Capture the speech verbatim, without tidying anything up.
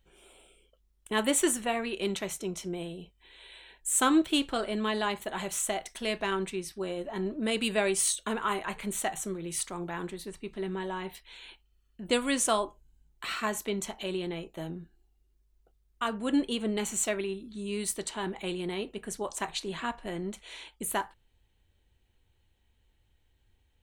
Now, this is very interesting to me. Some people in my life that I have set clear boundaries with, and maybe very, I, I can set some really strong boundaries with people in my life, the result has been to alienate them. I wouldn't even necessarily use the term alienate, because what's actually happened is that